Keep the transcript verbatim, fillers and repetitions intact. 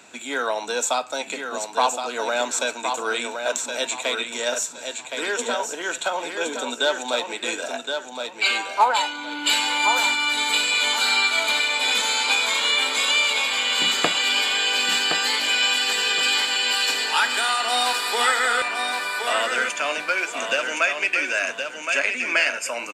The year on this, I think it was probably around seventy-three. That's an educated guess. Here's Tony, here's Tony Booth, and the devil made me do that. And the devil made me do that. All right. All right. I got off work. Uh, there's Tony Booth, and the devil made me do that. J D Manis on the